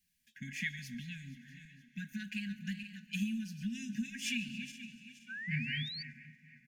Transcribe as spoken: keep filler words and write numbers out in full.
Poochie was blue, but fucking, but he was blue Poochie. Mm-hmm.